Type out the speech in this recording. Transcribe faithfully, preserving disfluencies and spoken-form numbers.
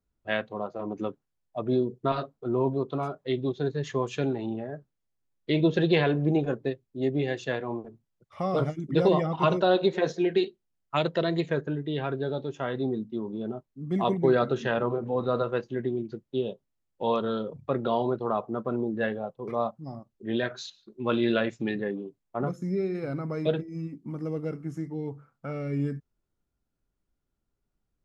है थोड़ा सा, मतलब अभी उतना लोग उतना एक दूसरे से सोशल नहीं है, एक दूसरे की हेल्प भी नहीं करते, ये भी है शहरों में। हाँ, पर हेल्प यार देखो, यहाँ पे हर तो। तरह की फैसिलिटी हर तरह की फैसिलिटी हर जगह तो शायद ही मिलती होगी, है ना। बिल्कुल आपको या बिल्कुल तो बिल्कुल। शहरों में बहुत ज्यादा फैसिलिटी मिल सकती है, और पर गांव में थोड़ा अपनापन मिल जाएगा, थोड़ा हाँ, रिलैक्स वाली लाइफ मिल जाएगी, है ना। बस ये है ना भाई पर कि मतलब अगर किसी को अ, ये